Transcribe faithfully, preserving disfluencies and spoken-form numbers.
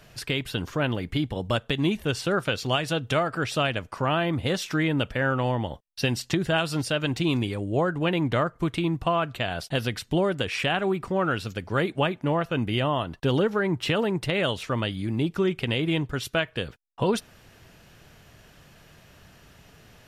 escapes and friendly people, but beneath the surface lies a darker side of crime, history, and the paranormal. Since two thousand seventeen, the award-winning Dark Poutine podcast has explored the shadowy corners of the Great White North and beyond, delivering chilling tales from a uniquely Canadian perspective. Host